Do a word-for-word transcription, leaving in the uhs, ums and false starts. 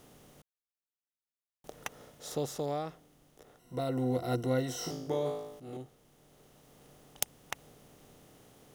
Sosoa balu aduai sugbo.